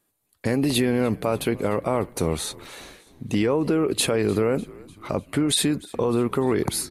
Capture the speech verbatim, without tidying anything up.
Andy Junior and Patrick are actors. The other children have pursued other careers.